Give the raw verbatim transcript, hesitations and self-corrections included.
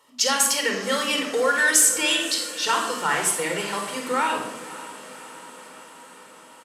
Just hit a million orders state. Shopify's there to help you grow.